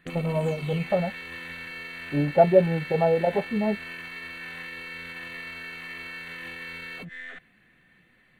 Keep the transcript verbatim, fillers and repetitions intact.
eso no de, de mi zona, y cambian el tema de la cocina.